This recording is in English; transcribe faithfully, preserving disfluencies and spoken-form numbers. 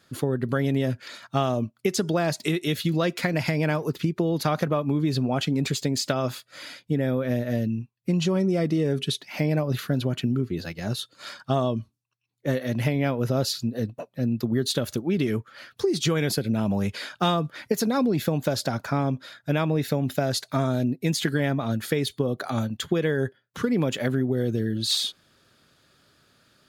forward to bringing you. Um, it's a blast. If you like kind of hanging out with people, talking about movies and watching interesting stuff, you know, and, and enjoying the idea of just hanging out with friends, watching movies, I guess, um, and, and hanging out with us and, and, and the weird stuff that we do, please join us at Anomaly. Um, it's anomaly film fest dot com, Anomaly Film Fest on Instagram, on Facebook, on Twitter, pretty much everywhere there's